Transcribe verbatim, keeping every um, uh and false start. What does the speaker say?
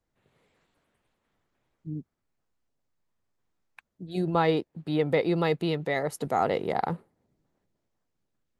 You might be embar you might be embarrassed about it, yeah.